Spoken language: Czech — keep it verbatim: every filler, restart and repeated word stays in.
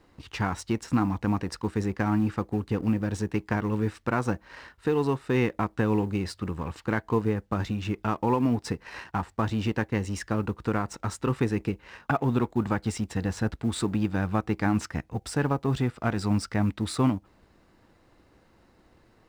částic na Matematicko-fyzikální fakultě Univerzity Karlovy v Praze. Filozofii a teologii studoval v Krakově, Paříži a Olomouci a v Paříži také získal doktorát z astrofyziky a od roku dva tisíce deset působí ve Vatikánské observatoři v arizonském Tucsonu.